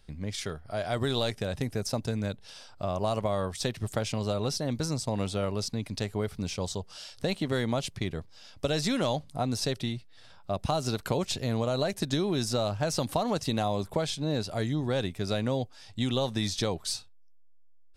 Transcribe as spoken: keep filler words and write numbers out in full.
Make sure. I, I really like that. I think that's something that uh, a lot of our safety professionals that are listening and business owners that are listening can take away from the show. So thank you very much, Peter. But as you know, I'm the safety uh, positive coach, and what I like to do is uh, have some fun with you now. The question is, are you ready? Because I know you love these jokes.